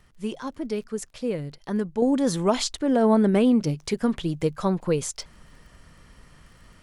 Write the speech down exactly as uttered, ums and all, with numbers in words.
The upper deck was cleared, and the boarders rushed below on the main deck to complete their conquest.